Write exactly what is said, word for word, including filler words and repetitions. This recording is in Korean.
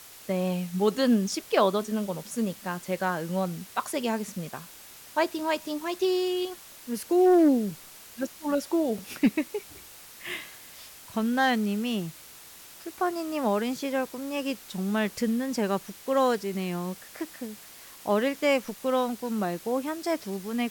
네. 뭐든 쉽게 얻어지는 건 없으니까 제가 응원 빡세게 하겠습니다. 화이팅, 화이팅, 화이팅! Let's go. Let's go, let's go. 권나연 님이 풀퍼니 님 어린 시절 꿈 얘기 정말 듣는 제가 부끄러워지네요. 크크크. 어릴 때 부끄러운 꿈 말고 현재 두 분의